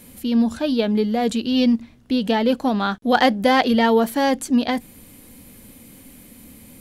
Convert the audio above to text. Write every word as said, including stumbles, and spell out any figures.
في مخيم للاجئين بغاليكوما، وأدى إلى وفاة مئات